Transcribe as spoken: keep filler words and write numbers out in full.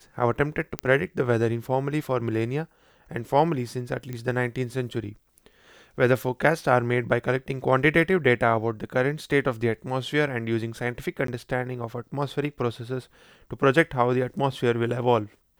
have attempted to predict the weather informally for millennia and formally since at least the nineteenth century. Weather forecasts are made by collecting quantitative data about the current state of the atmosphere and using scientific understanding of atmospheric processes to project how the atmosphere will evolve.